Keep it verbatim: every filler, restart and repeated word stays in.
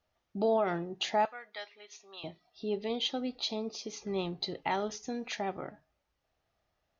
Born Trevor Dudley Smith, he eventually changed his name to Alliston Trevor.